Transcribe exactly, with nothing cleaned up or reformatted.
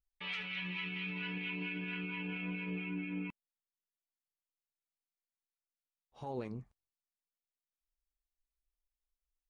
hauling,